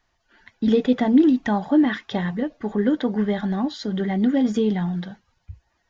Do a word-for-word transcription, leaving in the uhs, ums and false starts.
Il était un militant remarquable pour l'autogouvernance de la Nouvelle-Zélande.